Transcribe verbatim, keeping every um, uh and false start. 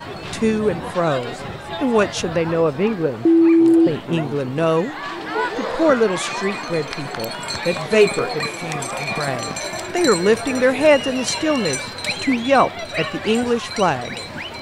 to and fro. And what should they know of England? They England know. The poor little street-bred people that vapor and fume and brag. They are lifting their heads in the stillness to yelp at the English flag.